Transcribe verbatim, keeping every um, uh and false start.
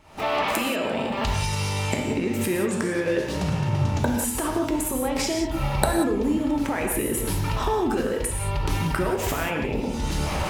Feel. And it feels good. Unstoppable selection, unbelievable prices. Home Goods. Go finding.